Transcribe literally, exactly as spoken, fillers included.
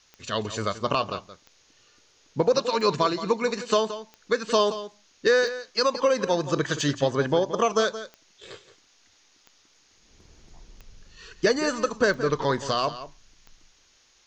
Chciałoby się zacząć, naprawdę. Bo po to, co oni odwali i w ogóle wiecie co? Wiecie co? Ja, ja mam kolejny powód, żeby chcecie ich pozbyć, bo naprawdę... Ja nie jestem tego pewny do końca.